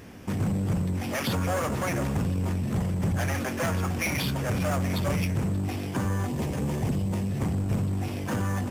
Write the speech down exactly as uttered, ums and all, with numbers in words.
in support of freedom and in defense of peace in Southeast Asia.